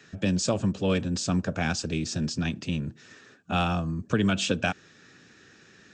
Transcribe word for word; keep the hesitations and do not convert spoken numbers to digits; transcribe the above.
I've been self-employed in some capacity since nineteen. Um, pretty much at that